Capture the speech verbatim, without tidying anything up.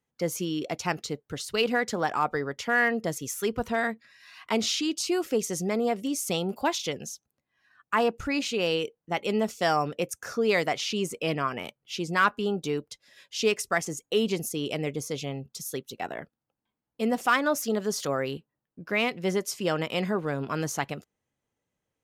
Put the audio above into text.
Does he attempt to persuade her to let Aubrey return? Does he sleep with her? And she too faces many of these same questions. I appreciate that in the film, it's clear that she's in on it. She's not being duped. She expresses agency in their decision to sleep together. In the final scene of the story, Grant visits Fiona in her room on the second floor.